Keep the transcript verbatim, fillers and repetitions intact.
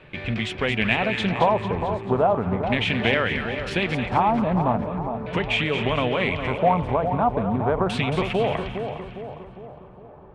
It can be sprayed in attics and crawl spaces without an ignition barrier, saving time and money. Quick Shield one oh eight performs like nothing you've ever seen before.